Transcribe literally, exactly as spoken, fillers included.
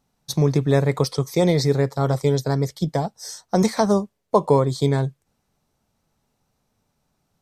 Las múltiples reconstrucciones y restauraciones de la mezquita han dejado poco original.